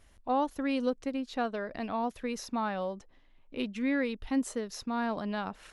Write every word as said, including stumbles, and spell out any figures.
All three looked at each other, and all three smiled, a dreary, pensive smile enough.